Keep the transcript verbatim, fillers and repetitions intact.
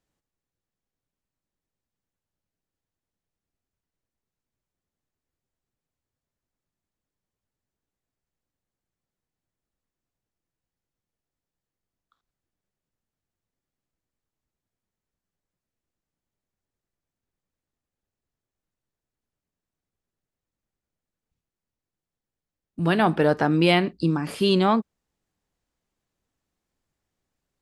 Bueno, pero también imagino